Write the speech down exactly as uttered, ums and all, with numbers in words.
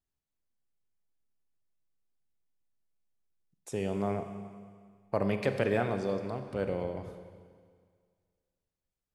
Sí, uno, por mí que perdían los dos, ¿no? Pero